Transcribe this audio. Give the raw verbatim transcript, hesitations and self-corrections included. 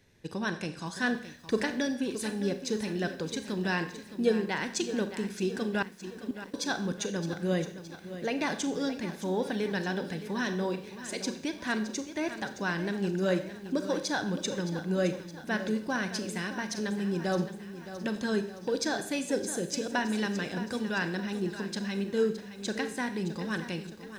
Người có hoàn cảnh khó khăn thuộc các đơn vị doanh nghiệp chưa thành lập tổ chức công đoàn nhưng đã trích nộp kinh phí công đoàn hỗ trợ một triệu đồng một người. Lãnh đạo Trung ương, thành phố và Liên đoàn Lao động thành phố Hà Nội sẽ trực tiếp thăm chúc Tết tặng quà năm nghìn người, mức hỗ trợ một triệu đồng một người và túi quà trị giá ba trăm năm mươi nghìn đồng. Đồng thời, hỗ trợ xây dựng sửa chữa ba mươi lăm mái ấm công đoàn năm hai nghìn không trăm hai mươi tư cho các gia đình có hoàn cảnh